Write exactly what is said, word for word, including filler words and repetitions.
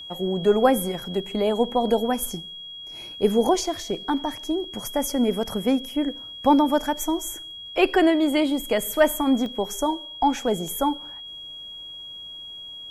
ou de loisirs depuis l'aéroport de Roissy et vous recherchez un parking pour stationner votre véhicule pendant votre absence? Économisez jusqu'à soixante-dix pour cent en choisissant